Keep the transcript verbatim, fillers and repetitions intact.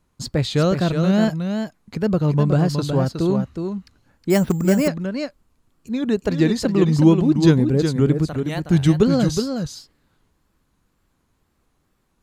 Spesial karena, karena kita bakal kita membahas, bakal membahas sesuatu, sesuatu yang sebenarnya sebenarnya ini udah terjadi ini sebelum dua bujang ya, dua ribu tujuh belas.